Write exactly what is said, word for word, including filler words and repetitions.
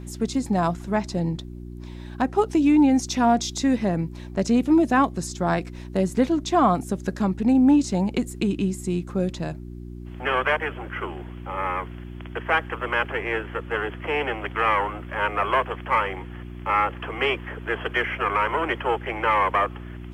which is now threatened. I put the union's charge to him that even without the strike, there's little chance of the company meeting its E E C quota. No, that isn't true. Uh, the fact of the matter is that there is pain in the ground and a lot of time uh, to make this additional. I'm only talking now about